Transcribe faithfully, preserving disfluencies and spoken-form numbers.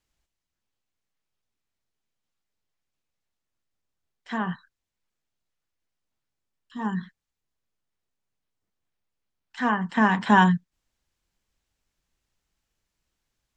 ค่ะค่ะค่ะค่ะค่ะ